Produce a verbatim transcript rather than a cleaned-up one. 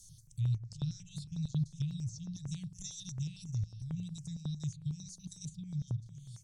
É claro, isso quando a gente fala assim, de dar prioridade a uma determinada escola com relação a outra.